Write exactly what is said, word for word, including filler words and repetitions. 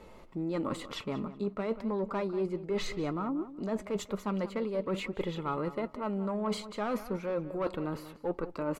не носят шлема. И поэтому Лука ездит без шлема. Надо сказать, что в самом начале я очень переживала из-за этого, но сейчас уже год у нас опыта